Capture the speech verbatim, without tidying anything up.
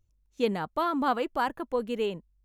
என் அப்பா அம்மாவை பார்க்கப் போகிறேன்